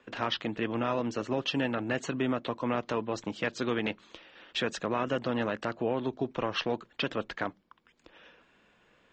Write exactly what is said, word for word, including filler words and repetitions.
pred Hášským tribunálom za zločiny nad nedsrbima tokom rata u Bosni i Hercegovini. Švedska vlada donijela je takvu odluku prošlog četvrtka.